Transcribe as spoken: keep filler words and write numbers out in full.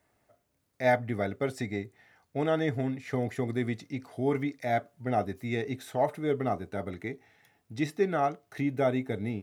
app developer ਸੀਗੇ, ਉਹਨਾਂ ਨੇ ਹੁਣ ਸ਼ੌਂਕ ਸ਼ੌਂਕ ਦੇ ਵਿੱਚ ਇੱਕ ਹੋਰ ਵੀ ਐਪ ਬਣਾ ਦਿੱਤੀ ਹੈ, ਇੱਕ ਸੌਫਟਵੇਅਰ ਬਣਾ ਦਿੱਤਾ ਬਲਕਿ, ਜਿਸ ਦੇ ਨਾਲ ਖਰੀਦਦਾਰੀ ਕਰਨੀ